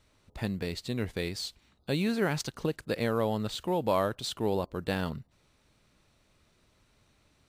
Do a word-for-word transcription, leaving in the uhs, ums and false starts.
pen-based interface, a user has to click the arrow on the scroll bar to scroll up or down.